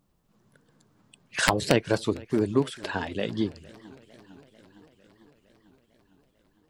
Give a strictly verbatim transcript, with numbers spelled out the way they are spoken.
เขาใส่กระสุนปืนลูกสุดท้ายและยิง